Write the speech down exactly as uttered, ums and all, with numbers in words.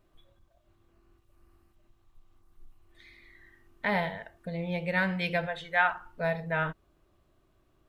Eh, con le mie grandi capacità, guarda.